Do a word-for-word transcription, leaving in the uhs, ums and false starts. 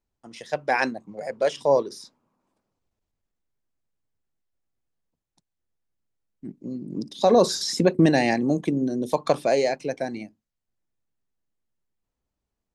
أنا مش هخبي عنك، ما بحبهاش خالص. م- خلاص سيبك منها، يعني ممكن نفكر في أي أكلة تانية.